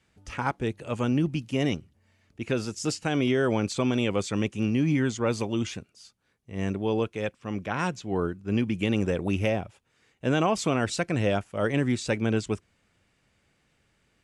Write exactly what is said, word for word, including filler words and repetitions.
topic of a new beginning, because it's this time of year when so many of us are making New Year's resolutions. And we'll look at, from God's Word, the new beginning that we have. And then also in our second half, our interview segment is with